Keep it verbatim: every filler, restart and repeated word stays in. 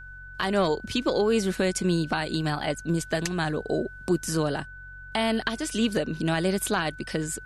I know people always refer to me via email as Mister Nxumalo or Butzola, and I just leave them, you know, I let it slide because